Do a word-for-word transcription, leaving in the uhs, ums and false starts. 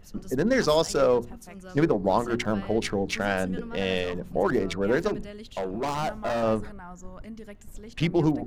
And then there's also maybe the longer term cultural trend in mortgage where there's a, a lot of people who